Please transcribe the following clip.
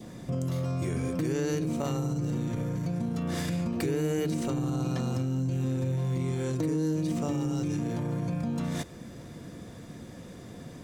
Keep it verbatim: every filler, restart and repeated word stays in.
You're a good father, good father, you're a good father.